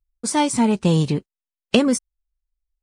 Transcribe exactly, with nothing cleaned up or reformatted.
記載されている。M